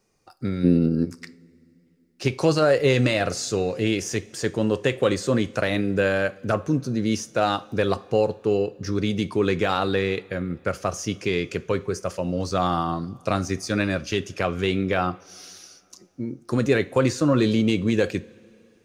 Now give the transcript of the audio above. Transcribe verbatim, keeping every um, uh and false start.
Mhmm, che cosa è emerso e se secondo te quali sono i trend dal punto di vista dell'apporto giuridico legale, ehm, per far sì che che poi questa famosa transizione energetica avvenga? Mhmm, come dire, quali sono le linee guida che